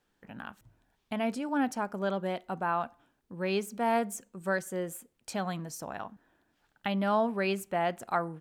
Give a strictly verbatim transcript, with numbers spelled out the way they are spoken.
enough. And I do want to talk a little bit about raised beds versus tilling the soil. I know raised beds are